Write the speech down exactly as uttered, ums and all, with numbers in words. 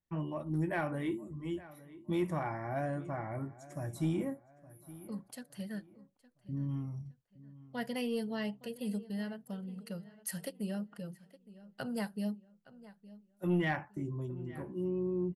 một ngọn núi nào đấy mới mới thỏa thỏa thỏa chí ấy. Ừ, chắc thế rồi. Ừ. Ngoài cái này thì ngoài cái thể dục ra bạn còn kiểu sở thích gì không? Kiểu âm nhạc gì không? Âm nhạc thì mình cũng